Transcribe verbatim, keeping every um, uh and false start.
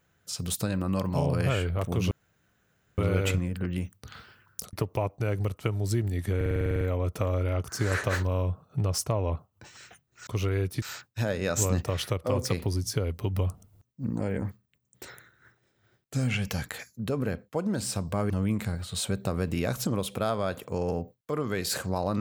sa dostanem na normál, oh, vieš, hej, akože väčšiny ľudí. To platné jak mŕtvemu zimník, hej, ale tá reakcia tam nastala. Akože je ti hej, jasne. Len tá štartovacia okay. pozícia je blbá. No jo. Takže tak. Dobre, poďme sa baviť o novinkách zo sveta vedy. Ja chcem rozprávať o prvej schválenej